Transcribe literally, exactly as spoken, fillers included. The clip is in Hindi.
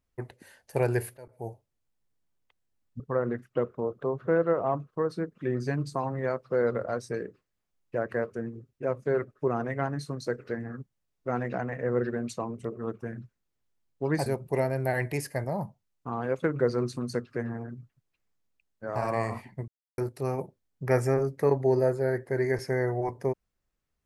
थोड़ा लिफ्ट अप हो। थोड़ा लिफ्ट अप हो तो फिर आप थोड़े से प्लीजेंट सॉन्ग या फिर ऐसे क्या कहते हैं, या फिर पुराने गाने सुन सकते हैं। पुराने गाने एवरग्रीन सॉन्ग जो भी होते हैं वो भी अच्छा, सुन। पुराने नाइन्टीज का ना। हाँ, या फिर गजल सुन सकते हैं अरे या। गजल तो गजल तो बोला जाए एक तरीके से वो तो